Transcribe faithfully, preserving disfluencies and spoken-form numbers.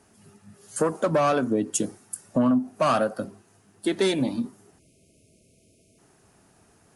Football ਵਿੱਚ ਹੁਣ ਭਾਰਤ ਕਿਤੇ ਨਹੀਂ।